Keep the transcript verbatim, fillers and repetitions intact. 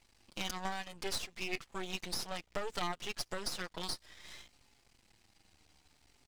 and align and distribute, where you can select both objects, both circles,